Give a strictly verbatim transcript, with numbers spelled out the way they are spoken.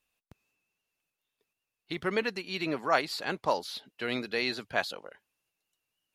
He permitted the eating of rice and pulse during the days of Passover.